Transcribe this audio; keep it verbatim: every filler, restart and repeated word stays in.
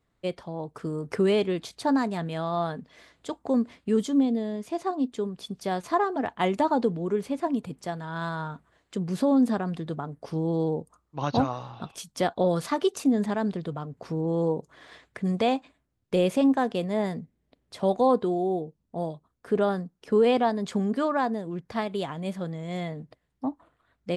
왜 더 그 교회를 추천하냐면 조금 요즘에는 세상이 좀 진짜 사람을 알다가도 모를 세상이 됐잖아. 좀 무서운 사람들도 많고, 어? 막 맞아. 진짜, 어, 사기치는 사람들도 많고. 근데 내 생각에는 적어도, 어, 그런 교회라는 종교라는 울타리 안에서는, 어?